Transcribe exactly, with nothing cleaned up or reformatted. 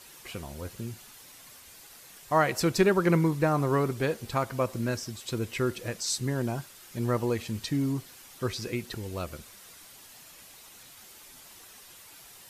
optional with me. All right, so today we're going to move down the road a bit and talk about the message to the church at Smyrna in Revelation two, verses eight to eleven.